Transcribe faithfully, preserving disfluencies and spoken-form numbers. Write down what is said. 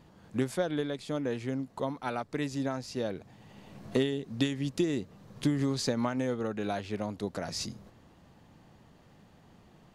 de faire l'élection des jeunes comme à la présidentielle et d'éviter toujours ces manœuvres de la gérontocratie.